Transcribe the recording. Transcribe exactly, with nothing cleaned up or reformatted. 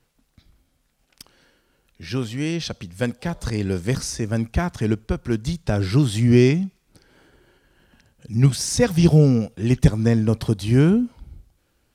Josué, chapitre vingt-quatre et le verset vingt-quatre, et le peuple dit à Josué, « Nous servirons l'Éternel notre Dieu,